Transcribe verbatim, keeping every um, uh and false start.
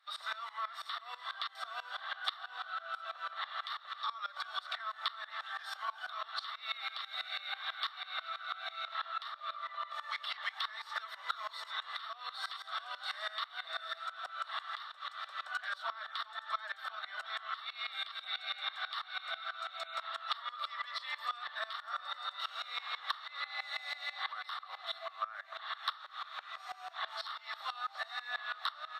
West Coast for life.